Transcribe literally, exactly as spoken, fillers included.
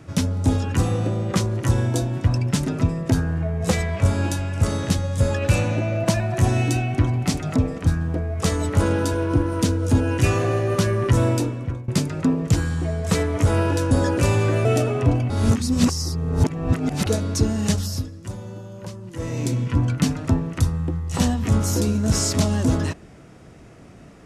Haven't seen a smile.